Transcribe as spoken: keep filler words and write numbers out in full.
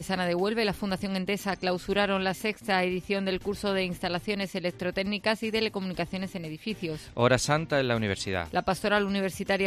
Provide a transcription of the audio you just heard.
Sana de Huelva y la Fundación Endesa clausuraron la sexta edición del curso de Instalaciones Electrotécnicas y Telecomunicaciones en Edificios. Hora Santa en la Universidad. La Pastoral Universitaria